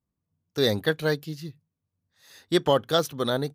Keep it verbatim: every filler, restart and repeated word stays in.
تو anchor try کیجیے۔ یہ پوڈ کاسٹ بنانے